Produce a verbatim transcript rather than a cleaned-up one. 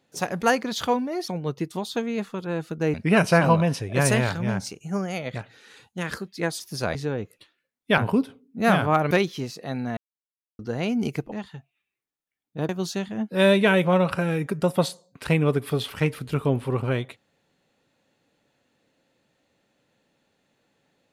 Het blijken dus gewoon mensen, want dit was er weer voor, uh, voor deze. Ja, het zijn gewoon mensen. Ja, het zijn ja, gewoon ja. mensen, heel erg. Ja, ja goed, ja, ze te zijn deze week. Ja, goed. Ja, ja. We waren beetjes en uh, erheen. Ik heb zeggen. Jij wil zeggen? Uh, ja, ik wou nog, uh, ik, dat was hetgene wat ik was vergeten voor terugkomen vorige week.